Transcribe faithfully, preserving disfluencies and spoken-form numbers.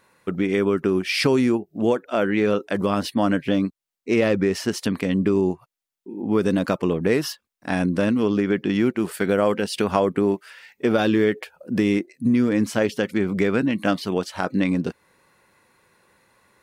would be able to show you what a real advanced monitoring A I-based system can do within a couple of days. And then we'll leave it to you to figure out as to how to evaluate the new insights that we've given in terms of what's happening in the